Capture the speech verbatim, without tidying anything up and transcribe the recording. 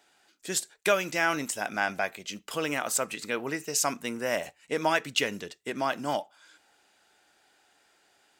Just going down into that man baggage and pulling out a subject and go, well, is there something there? It might be gendered. It might not.